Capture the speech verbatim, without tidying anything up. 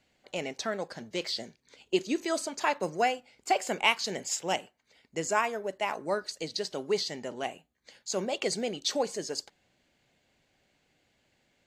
and internal conviction. If you feel some type of way, take some action and slay. Desire without works is just a wish and delay. So make as many choices as possible.